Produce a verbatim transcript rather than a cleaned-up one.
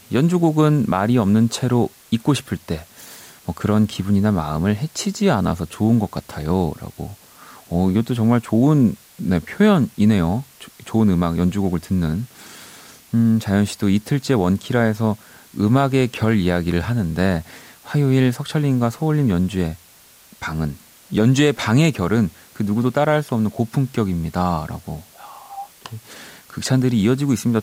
연주곡은 말이 없는 채로 잊고 싶을 때 뭐 그런 기분이나 마음을 해치지 않아서 좋은 것 같아요 라고. 어, 이것도 정말 좋은 네, 표현이네요. 조, 좋은 음악 연주곡을 듣는. 음, 자연씨도 이틀째 원키라에서 음악의 결 이야기를 하는데 화요일 석철님과 소울님 연주의 방은 연주의 방의 결은 그 누구도 따라할 수 없는 고품격입니다 라고. 극찬들이 이어지고 있습니다.